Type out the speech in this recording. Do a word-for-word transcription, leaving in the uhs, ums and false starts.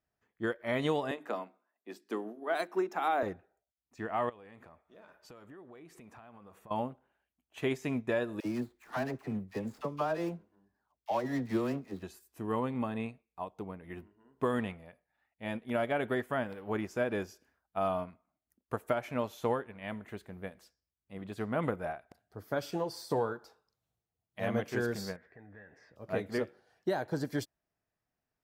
Your annual income is directly tied to your hourly income. Yeah. So if you're wasting time on the phone, chasing dead leads, trying to convince somebody, mm-hmm. all you're doing is just throwing money out the window. You're just mm-hmm. burning it. And, you know, I got a great friend. What he said is, um, professionals sort and amateurs convince. Maybe just remember that. Professionals sort, amateurs, amateurs convince. convince. Okay. Like so, yeah, because if you're